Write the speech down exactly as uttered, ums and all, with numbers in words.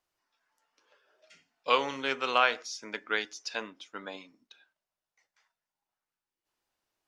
Only the lights in the great tent remained.